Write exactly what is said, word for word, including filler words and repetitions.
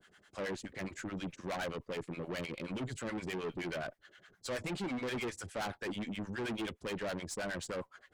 players who can truly drive a play from the wing, and Lucas Raymond's able to do that. So I think he mitigates the fact that you, you really need a play-driving center. So